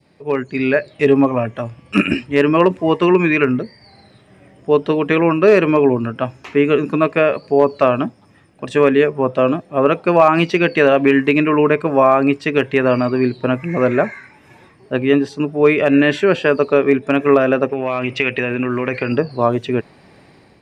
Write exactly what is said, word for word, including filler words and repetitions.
ക്വാളിറ്റിയിലെ എരുമകളാട്ടോ. എരുമകളും പോത്തുകളും ഇതിലുണ്ട്. പോത്ത് കുട്ടികളും ഉണ്ട്, എരുമകളും ഉണ്ട് കേട്ടോ. അപ്പോൾ ഈ നിൽക്കുന്നതൊക്കെ പോത്താണ്, കുറച്ച് വലിയ പോത്താണ്. അവരൊക്കെ വാങ്ങിച്ച് കെട്ടിയതാണ്, ആ ബിൽഡിങ്ങിൻ്റെ ഉള്ളിലൂടെയൊക്കെ വാങ്ങിച്ച് കെട്ടിയതാണ്. അത് വിൽപ്പനക്കുള്ളതല്ല. അതൊക്കെ ഞാൻ ജസ്റ്റ് ഒന്ന് പോയി അന്വേഷിച്ചു. പക്ഷേ അതൊക്കെ വിൽപ്പനക്കുള്ളതല്ല, അതൊക്കെ വാങ്ങിച്ച് കെട്ടിയത്. അതിൻ്റെ ഉള്ളിലൂടെയൊക്കെ ഉണ്ട് വാങ്ങിച്ച് കെട്ടി.